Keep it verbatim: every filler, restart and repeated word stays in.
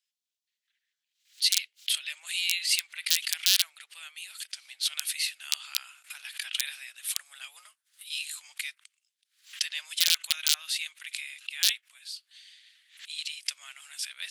Sí, solemos ir siempre que hay carrera, un grupo de amigos que también son aficionados a, a las carreras de, de Fórmula uno y como que tenemos ya cuadrado siempre que, que hay, pues ir y tomarnos una cerveza.